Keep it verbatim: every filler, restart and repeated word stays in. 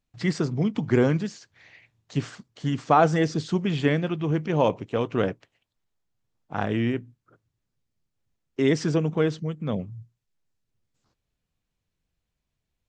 artistas muito grandes que, que fazem esse subgênero do hip hop, que é o trap. Aí, esses eu não conheço muito, não.